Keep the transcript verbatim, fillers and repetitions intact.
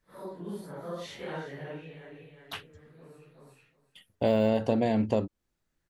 آه تمام. طب